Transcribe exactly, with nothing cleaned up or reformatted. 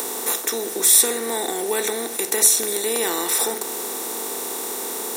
Tout ou seulement en wallon est assimilé à un franco.